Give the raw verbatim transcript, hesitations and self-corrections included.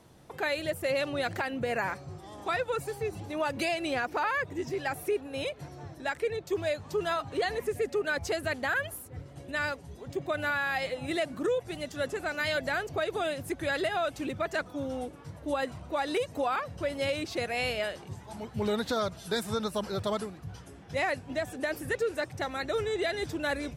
Kwa ile sehemu ya Canberra. Kwa hivyo sisi ni wageni hapa jiji la Sydney, lakini tume, tuna, yani sisi tunacheza dance na tuko na ile group yenye tunacheza nayo dance. Kwa hivyo siku ya leo tulipata ku, kualikwa kwenye hii sherehe. Mlionyesha dance zetu za tamaduni? Yeah, dance zetu za kitamaduni, yani tuna